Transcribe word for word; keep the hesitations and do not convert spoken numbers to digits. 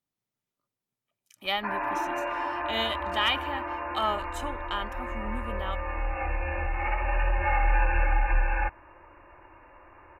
Ja, men lige præcis. Øh, Laika og to andre hunde ved navn